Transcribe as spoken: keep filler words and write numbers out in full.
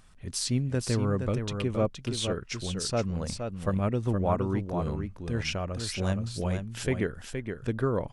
It seemed that they were about to give up the search when suddenly, from out of the watery gloom, there shot a slim, white figure, the girl